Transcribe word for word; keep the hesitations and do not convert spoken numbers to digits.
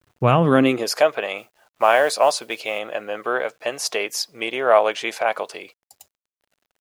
While running his company, Myers also became a member of Penn State's meteorology faculty.